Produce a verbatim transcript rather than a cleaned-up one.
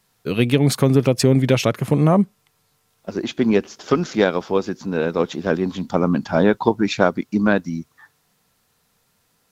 Regierungskonsultationen wieder stattgefunden haben? Also ich bin jetzt fünf Jahre Vorsitzender der deutsch-italienischen Parlamentariergruppe. Ich habe immer die